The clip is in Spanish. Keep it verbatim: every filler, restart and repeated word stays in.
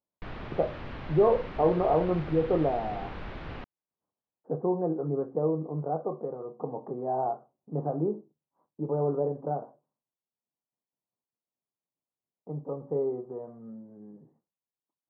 O sea, yo aún no, aún no empiezo la... Estuve en la universidad un, un rato, pero como que ya me salí y voy a volver a entrar. Entonces, em,